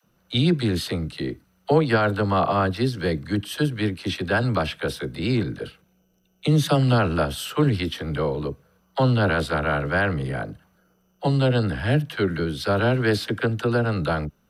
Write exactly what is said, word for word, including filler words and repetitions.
İyi bilsin ki o yardıma aciz ve güçsüz bir kişiden başkası değildir. İnsanlarla sulh içinde olup onlara zarar vermeyen, onların her türlü zarar ve sıkıntılarından